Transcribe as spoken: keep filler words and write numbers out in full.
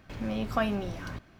ไม่ค่อยมีค่ะ